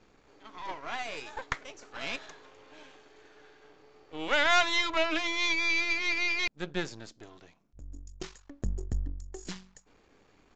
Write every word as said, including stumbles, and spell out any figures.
All right. Thanks, Frank. Well, you believe the business building.